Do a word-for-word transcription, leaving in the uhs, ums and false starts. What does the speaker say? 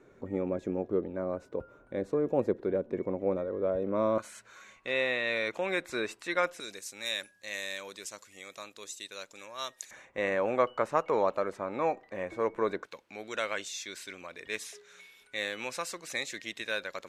作品を毎週木曜日に流すと、えー、そういうコンセプトでやっているこのコーナーでございます。えー、今月しちがつですね、えー、オーディオ作品を担当していただくのは、えー、音楽家佐藤航さんの、えー、ソロプロジェクトもぐらが一周するまでです。えー、もう早速先週聞いていただいた方